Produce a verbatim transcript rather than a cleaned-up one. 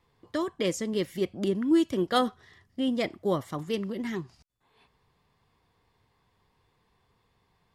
tốt để doanh nghiệp Việt biến nguy thành cơ, ghi nhận của phóng viên Nguyễn Hằng.